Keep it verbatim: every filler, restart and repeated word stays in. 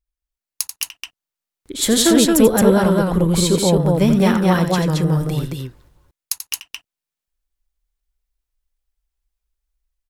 少々にとあるあるが黒牛をもでにゃわじまもで。